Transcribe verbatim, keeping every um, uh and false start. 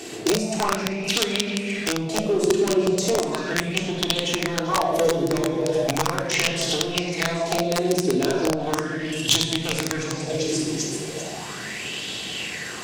He's twenty-three, and Kiko's twenty-two. How many people can enter your hall? More chance to leave town candidates to not go over just because of their